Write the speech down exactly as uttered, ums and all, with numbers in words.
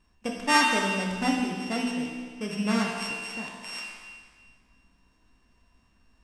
The profit in the twentieth century is not success.